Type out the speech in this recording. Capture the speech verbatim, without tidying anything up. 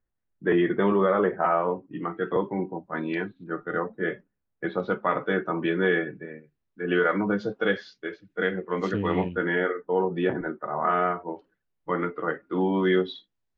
de irte a un lugar alejado y más que todo con compañía. Yo creo que eso hace parte también de, de, de liberarnos de ese estrés, de ese estrés de pronto que podemos Sí, tener todos los días en el trabajo o en nuestros estudios.